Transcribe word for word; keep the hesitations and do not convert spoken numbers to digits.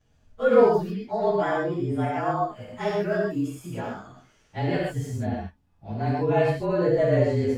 Aujourd'hui, on va parler des accords alcool et cigares. Avertissement. On n'encourage pas le tabagisme.